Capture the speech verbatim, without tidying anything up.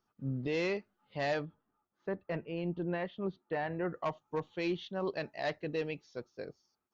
They have set an international standard of professional and academic success.